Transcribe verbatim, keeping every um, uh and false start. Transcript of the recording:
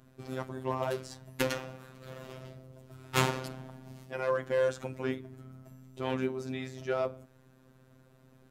The upper glides. And our repair is complete. Told you it was an easy job.